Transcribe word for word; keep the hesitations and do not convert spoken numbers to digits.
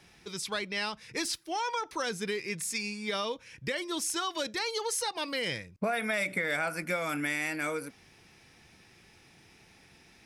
With us right now is former president and C E O Daniel Silva. Daniel, what's up, my man? Playmaker, how's it going, man? I was